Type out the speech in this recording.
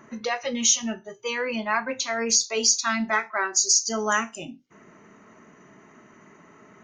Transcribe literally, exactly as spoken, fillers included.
definition of the theory in arbitrary space-time backgrounds is still lacking.